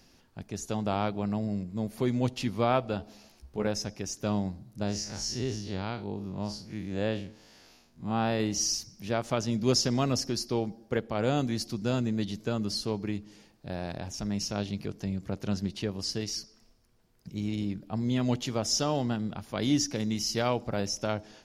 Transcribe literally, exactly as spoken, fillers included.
A questão da água não, não foi motivada por essa questão da escassez de água, ou do nosso privilégio, mas já fazem duas semanas que eu estou preparando, estudando e meditando sobre é, essa mensagem que eu tenho para transmitir a vocês. E a minha motivação, a faísca inicial para estar